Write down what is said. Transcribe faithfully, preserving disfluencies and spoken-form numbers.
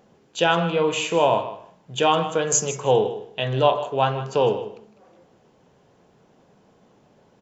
Zhang Youshuo, John Fearns Nicoll, and Loke Wan Tho.